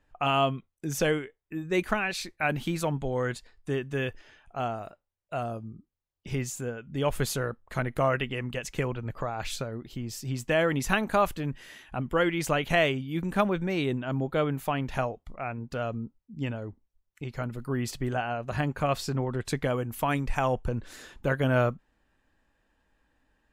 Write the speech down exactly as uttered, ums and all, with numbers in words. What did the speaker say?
Um, so they crash, and he's on board. The the uh um his the the officer kind of guarding him gets killed in the crash. So he's he's there and he's handcuffed, and and Brody's like, hey, you can come with me, and and we'll go and find help. And um you know, he kind of agrees to be let out of the handcuffs in order to go and find help, and they're gonna